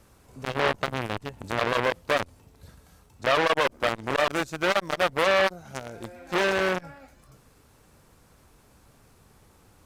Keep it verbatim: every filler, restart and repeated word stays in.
Jawab tangan lagi. Jawaban. Jawaban. Bularda ichida mana bir, ikki